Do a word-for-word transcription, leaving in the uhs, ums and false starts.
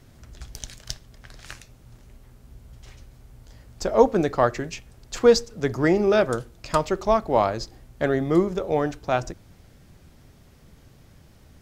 To open the cartridge, twist the green lever counterclockwise and remove the orange plastic.